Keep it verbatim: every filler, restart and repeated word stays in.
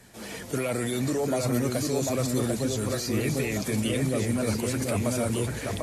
Pero la reunión duró más o menos casi dos horas, pero el presidente, entendiendo algunas de las cosas que están pasando.